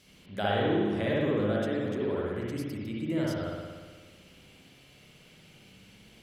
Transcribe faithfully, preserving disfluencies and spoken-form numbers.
डायोउ hair रोलराचे म्हजे ऑर्डरीची स्थिती कितें आसा?